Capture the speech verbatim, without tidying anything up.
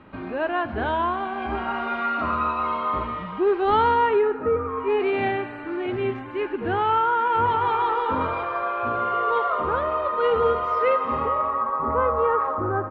Города бывают интересными всегда, но самый лучший путь, конечно,